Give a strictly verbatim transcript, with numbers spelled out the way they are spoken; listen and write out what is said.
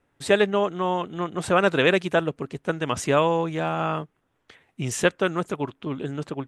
sociales no, no, no, no se van a atrever a quitarlos porque están demasiado ya insertos en nuestra cultura, en nuestra cultura